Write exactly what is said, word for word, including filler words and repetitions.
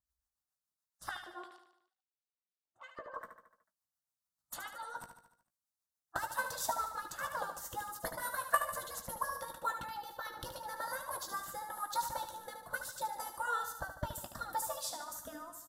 Giving them a language lesson or just making them question their grasp of basic conversational skills.